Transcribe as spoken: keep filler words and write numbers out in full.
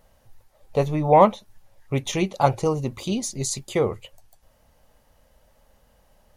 That we won't retreat until the peace is secured.